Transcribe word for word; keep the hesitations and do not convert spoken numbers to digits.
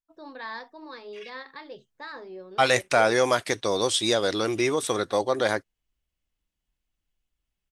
acostumbrada como a ir a- al estadio, Al ¿no? estadio más que todo, sí, a verlo en vivo, sobre todo cuando es aquí.